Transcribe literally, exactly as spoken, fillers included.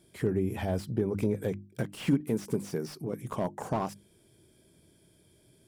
Security has been looking at a, acute instances, what you call cross